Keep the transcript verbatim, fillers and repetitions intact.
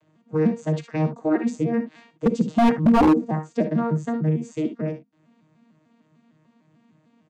We're in such cramped quarters here that you can't move without stepping on somebody's secret.